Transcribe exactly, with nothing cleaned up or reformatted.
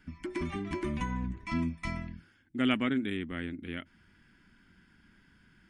Ga labarin ɗaya bayan ɗaya.